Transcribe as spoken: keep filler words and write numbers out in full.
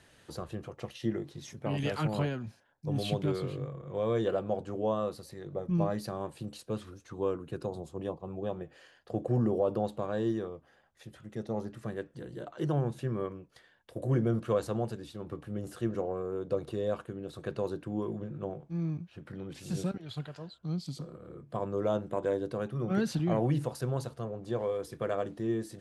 C'est un film sur Churchill qui est super Il est intéressant. Ouais. incroyable. Dans Il est le moment de. super ce film. Ouais, ouais, il y a la mort du roi. Ça, c'est bah, Mm. pareil, c'est un film qui se passe où tu vois Louis quatorze dans son lit en train de mourir, mais trop cool. Le roi danse pareil. Euh, film sur Louis quatorze et tout. Enfin, il y a, il y a- il y a énormément de films euh, trop cool. Et même plus récemment, c'est des films un peu plus mainstream, genre euh, Dunkerque, mille neuf cent quatorze et tout. euh, Ou, non, Mm. je sais plus le nom du film. C'est ça, mille neuf cent quatorze. Ouais, c'est ça. Euh, par Nolan, par des réalisateurs et tout. Donc, Ouais, c'est lui. alors Ouais. oui, forcément, certains vont te dire euh, c'est pas la réalité, c'est